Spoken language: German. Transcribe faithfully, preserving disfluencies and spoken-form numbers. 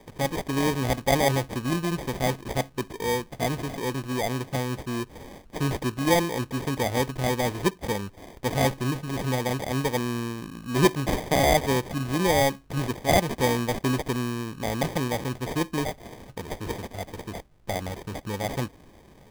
fertig gewesen, hatte dann auch noch Zivildienst, das heißt, ich habe mit äh, zwanzig irgendwie angefangen zu, zu studieren und die sind ja heute teilweise siebzehn. Das heißt, wir müssen uns in einer ganz anderen Lebensphase viel jünger diese Frage stellen, was will ich denn mal machen, was interessiert mich. Und ich wusste es tatsächlich damals nicht mehr, was